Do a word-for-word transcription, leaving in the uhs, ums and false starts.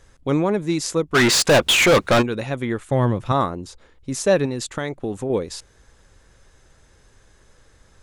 When one of these slippery steps shook under the heavier form of Hans, he said in his tranquil voice,